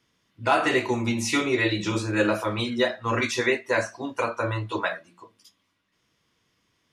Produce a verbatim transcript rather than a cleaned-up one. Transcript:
Date le convinzioni religiose della famiglia, non ricevette alcun trattamento medico.